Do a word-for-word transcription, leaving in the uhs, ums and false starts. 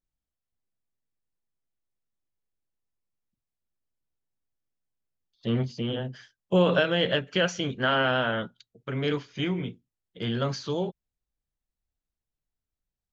Sim, sim. É. Pô, é, me- é porque assim, na, o primeiro filme, ele lançou